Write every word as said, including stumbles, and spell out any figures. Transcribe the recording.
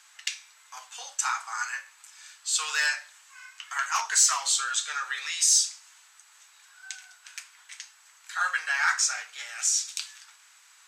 a pull top on it so that our Alka-Seltzer is going to release carbon dioxide gas